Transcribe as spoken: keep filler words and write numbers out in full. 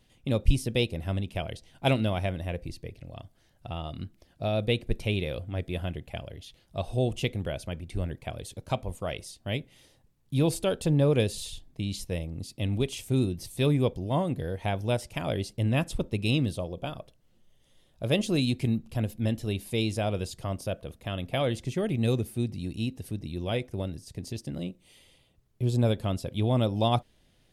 You know, a piece of bacon, how many calories? I don't know. I haven't had a piece of bacon in a while. Um, a baked potato might be one hundred calories. A whole chicken breast might be two hundred calories. A cup of rice, right? You'll start to notice these things and which foods fill you up longer, have less calories, and that's what the game is all about. Eventually, you can kind of mentally phase out of this concept of counting calories because you already know the food that you eat, the food that you like, the one that's consistently. Here's another concept. You want to lock